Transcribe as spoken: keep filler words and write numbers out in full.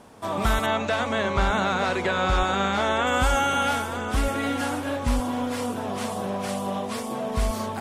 منم دم مرگم